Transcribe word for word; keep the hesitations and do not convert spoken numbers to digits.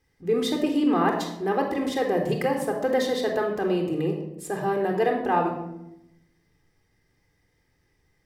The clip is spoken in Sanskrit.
विंशतिः मार्च् नवत्रिंशदधिक सप्तदशशतं तमे दिने सः नगरं प्रावि